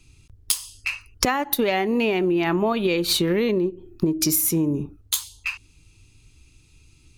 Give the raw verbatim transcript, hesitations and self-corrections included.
Tatu ya nne ya mia moja ishirini ni tisini.